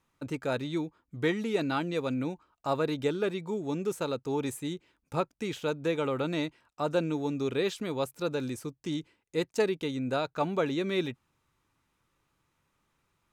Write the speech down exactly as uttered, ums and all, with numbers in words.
ಅಧಿಕಾರಿಯು ಬೆಳ್ಳಿಯ ನಾಣ್ಯವನ್ನು ಅವರಿಗೆಲ್ಲರಿಗೂ ಒಂದು ಸಲ ತೋರಿಸಿ ಭಕ್ತಿ ಶ್ರದ್ಧೆಗಳೊಡನೆ ಅದನ್ನು ಒಂದು ರೇಷ್ಮೆ ವಸ್ತ್ರದಲ್ಲಿ ಸುತ್ತಿ ಎಚ್ಚರಿಕೆಯಿಂದ ಕಂಬಳಿಯ ಮೇಲಿಟ್ಟನು.